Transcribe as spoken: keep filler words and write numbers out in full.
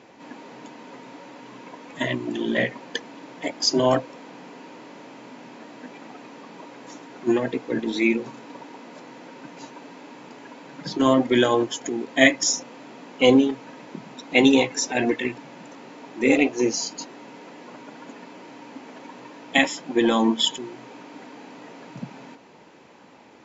and let x naught not equal to zero. X naught belongs to x, any any x arbitrary. There exists f belongs to